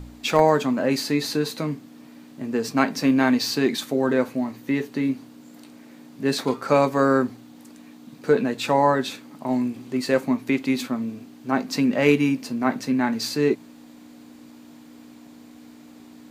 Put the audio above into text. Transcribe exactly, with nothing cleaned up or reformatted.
charge on the A C system in this nineteen ninety-six Ford F one fifty. This will cover putting a charge on these F one fifties from nineteen eighty to nineteen ninety-six.